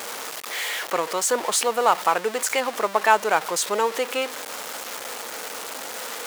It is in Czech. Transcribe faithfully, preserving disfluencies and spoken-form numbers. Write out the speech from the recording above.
Proto jsem oslovila pardubického propagátora kosmonautiky